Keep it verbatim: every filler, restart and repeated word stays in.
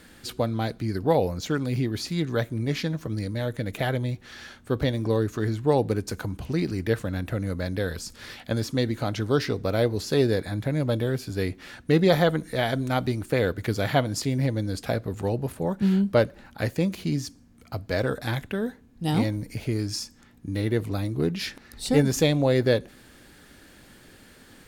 This one might be the role, and certainly he received recognition from the American Academy for Pain and Glory for his role, but it's a completely different Antonio Banderas. And this may be controversial, but I will say that Antonio Banderas is a, maybe I haven't, I'm not being fair because I haven't seen him in this type of role before, mm-hmm. but I think he's a better actor no? in his native language sure. in the same way that